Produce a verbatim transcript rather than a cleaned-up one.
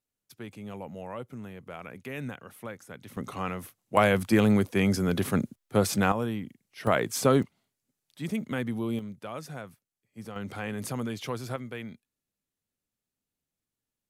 speaking a lot more openly about it. Again, that reflects that different kind of way of dealing with things and the different personality traits. So do you think maybe William does have his own pain and some of these choices haven't been